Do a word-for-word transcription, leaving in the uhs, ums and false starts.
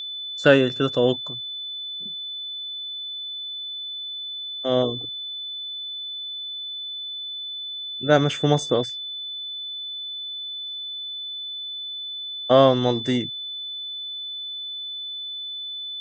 سيل كده توقع. اه. لا مش في مصر اصلا. اه المالديف.